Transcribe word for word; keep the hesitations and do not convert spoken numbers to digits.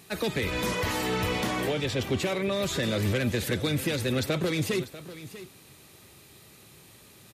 A COPE. Puedes escucharnos en las diferentes frecuencias de nuestra provincia y